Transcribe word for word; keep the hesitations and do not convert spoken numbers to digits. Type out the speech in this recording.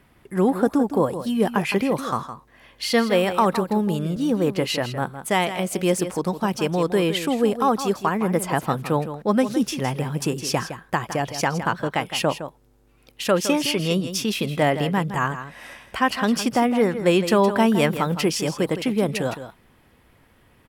如何度过一月二十六号？身为澳洲公民意味着什么？在 S B S 普通话节目对数位澳籍华人的采访中，我们一起来了解一下大家的想法和感受。首先是年已七旬的黎曼达，他长期担任维州肝炎防治协会的志愿者。